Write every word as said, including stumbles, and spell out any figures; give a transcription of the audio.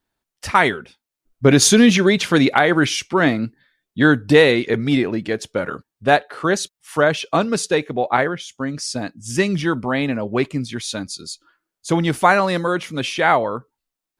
tired. But as soon as you reach for the Irish Spring, your day immediately gets better. That crisp, fresh, unmistakable Irish Spring scent zings your brain and awakens your senses. So when you finally emerge from the shower,